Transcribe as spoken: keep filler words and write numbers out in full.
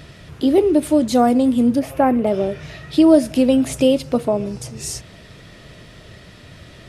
Even before joining Hindustan Lever, he was giving stage performances.